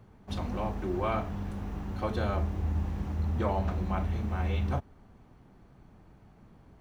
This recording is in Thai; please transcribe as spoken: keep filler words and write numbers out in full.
สองรอบดูว่าเขาจะยอมอนุมัติให้ไหมถ้า